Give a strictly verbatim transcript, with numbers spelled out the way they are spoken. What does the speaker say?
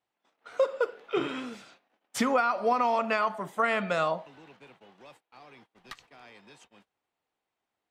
Two out, one on now for Franmil. A little bit of a rough outing for this guy in this one.